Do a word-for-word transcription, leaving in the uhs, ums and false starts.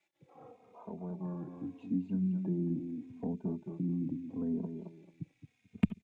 However, each season they faltered to the playoffs.